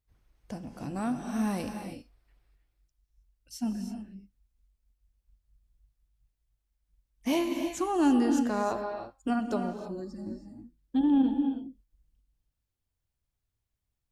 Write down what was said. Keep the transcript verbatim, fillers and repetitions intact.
たのかな。はい。そうなんです。えー、そうなんですか。なんとも偶然。うん。